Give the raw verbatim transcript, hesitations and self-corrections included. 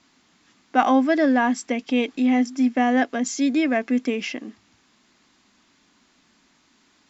but over the last decade it has developed a seedy reputation